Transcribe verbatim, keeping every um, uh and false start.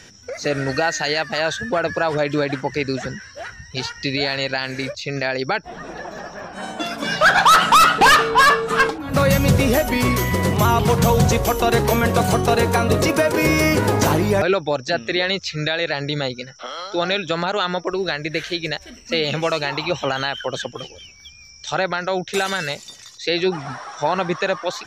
से नुगा साया फाया सब आड़े पूरा व्हाइट व्हाइट पकई दउछन हिस्ट्री आनी रांडी छिंडाली बट दो एमिति हेबी मा पठाउची फोटो रे कमेंट फोटो रे कांदुची बेबी हेलो बरजात्री आनी छिंडाली रांडी माइकिना तू अनिल जमारू आम पटू गांडी देखैकिना से ए बड़ गांडी की हलाना एपड़ सपड़ थरे बांड उठिला माने से जो फोन भितर पसी